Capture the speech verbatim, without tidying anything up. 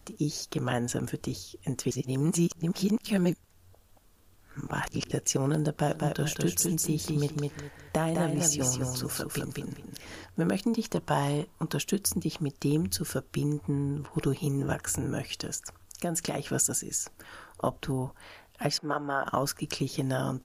die ich gemeinsam für dich entwickle. Nehmen Sie dem Kind mit Meditationen dabei unterstützen, dich mit, mit deiner Vision zu verbinden. Wir möchten dich dabei unterstützen, dich mit dem zu verbinden, wo du hinwachsen möchtest. Ganz gleich, was das ist. Ob du als Mama ausgeglichener und